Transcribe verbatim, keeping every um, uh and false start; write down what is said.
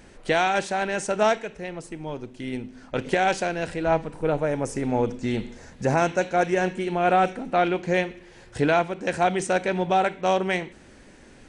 क्या शान सदाकत है मसीह मौद की, और क्या शान खिलाफत खुलाफा मसीह मौद की। जहाँ तक कादियान की इमारत का ताल्लुक़ है, खिलाफत खामिसा के मुबारक दौर में